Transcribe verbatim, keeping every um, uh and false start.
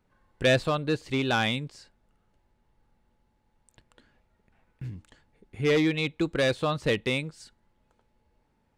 Press on these three lines. Here you need to press on settings.